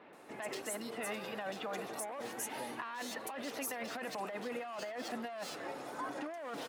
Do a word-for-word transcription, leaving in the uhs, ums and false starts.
best in to, you know, enjoy the sport. And I just think they're incredible. They really are. They open the door of